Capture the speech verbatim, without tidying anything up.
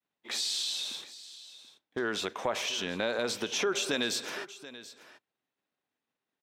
Here's a question. As the church then is